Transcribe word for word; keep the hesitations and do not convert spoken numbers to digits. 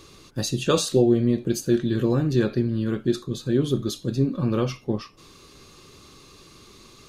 А сейчас слово имеет представитель Ирландии от имени Европейского союза господин Андраш Кош.